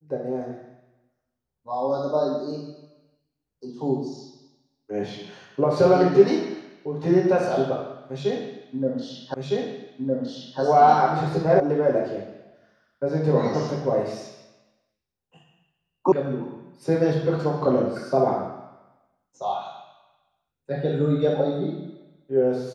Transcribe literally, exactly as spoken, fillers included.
تمام. ما هو ده بقى الايه؟ الفوز. ماشي خلاص يلا نبتدي وابتدي انت اسال بقى. ماشي ماشي ماشي ماشي ومش هسيبها لك، خلي بالك يعني لازم تبقى حضرتك كويس. سيفن سبيكتروم كولرز طبعا صح. فاكر روي جاب اي في؟ يس.